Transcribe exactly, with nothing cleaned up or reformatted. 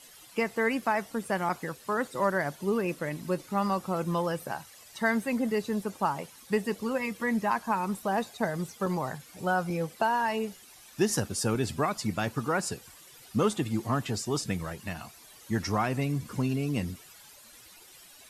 Get thirty-five percent off your first order at Blue Apron with promo code Melissa. Terms and conditions apply. Visit blueapron.com slash terms for more. Love you. Bye. This episode is brought to you by Progressive. Most of you aren't just listening right now. You're driving, cleaning, and